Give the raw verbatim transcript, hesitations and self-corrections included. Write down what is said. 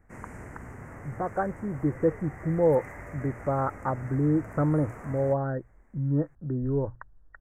Bakansi besɛki kumɔ befa able samlɛ mɔwa nyɛ beyuɔ.